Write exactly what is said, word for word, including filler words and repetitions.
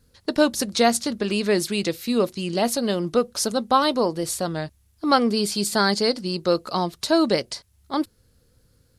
The Pope suggested believers read a few of the lesser-known books of the Bible this summer. Among these he cited the Book of Tobit. On